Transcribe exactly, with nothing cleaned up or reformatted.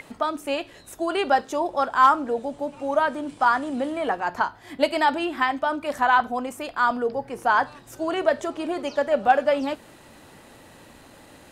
Pump से स्कूली बच्चों और आम लोगों को पूरा दिन पानी मिलने लगा था, लेकिन अभी हैंडपंप के खराब होने से आम लोगों के साथ स्कूली बच्चों की भी दिक्कतें बढ़ गई हैं।